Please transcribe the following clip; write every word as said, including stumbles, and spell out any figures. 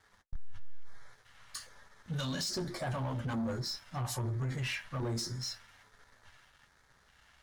The listed catalogue numbers are for the British releases.